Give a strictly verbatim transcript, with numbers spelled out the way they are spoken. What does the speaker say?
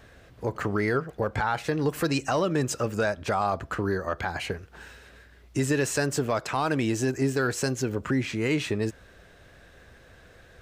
or career or passion. Look for the elements of that job, career, or passion. Is it a sense of autonomy? Is it, is there a sense of appreciation? Is